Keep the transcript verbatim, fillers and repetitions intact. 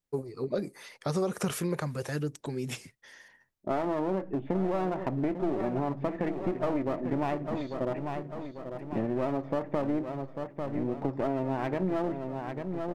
أوي أو أوي. يعتبر أكتر فيلم كان بيتعرض كوميدي. اه ما بقولك الفيلم بقى انا حبيته، يعني انا اتفرجت عليه كتير قوي بقى، دي ما عدتش الصراحه. يعني بقى انا اتفرجت عليه، انا اتفرجت عليه وكنت انا أنا عجبني قوي، انا عجبني قوي.